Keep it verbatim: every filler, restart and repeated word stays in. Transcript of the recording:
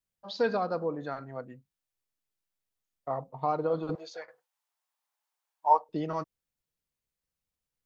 सबसे ज्यादा बोली जाने वाली। आप हार जाओ जल्दी से। और तीन